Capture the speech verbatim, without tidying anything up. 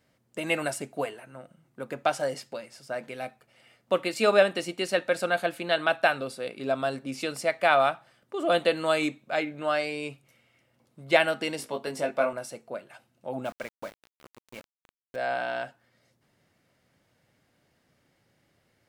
tener una secuela, ¿no? Lo que pasa después, o sea, que la... Porque sí, obviamente, si tienes el personaje al final matándose y la maldición se acaba, pues obviamente no hay, hay, no hay... Ya no tienes potencial para una secuela o una precuela. O sea,